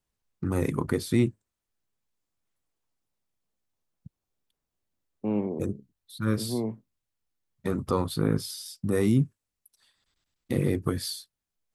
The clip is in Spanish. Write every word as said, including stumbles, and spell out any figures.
Me dijo que sí. Mm, Entonces, ujú. entonces de ahí, eh, pues.